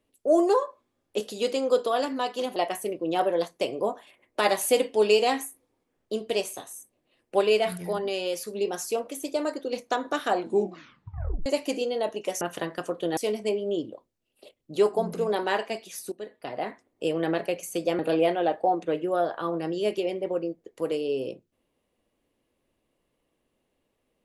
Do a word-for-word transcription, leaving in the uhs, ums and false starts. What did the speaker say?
Uno es que yo tengo todas las máquinas, la casa de mi cuñado, pero las tengo, para hacer poleras impresas. Poleras Ya. con eh, sublimación, que se llama, que tú le estampas algo. Poleras que tienen aplicaciones, franca afortunaciones de vinilo. Yo compro Ya. una marca que es súper cara, eh, una marca que se llama, en realidad no la compro, yo a, a una amiga que vende por, in- por, eh,